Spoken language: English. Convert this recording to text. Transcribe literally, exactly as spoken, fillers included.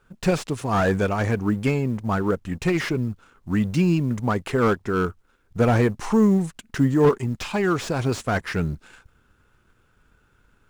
testify that I had regained my reputation, redeemed my character, that I had proved to your entire satisfaction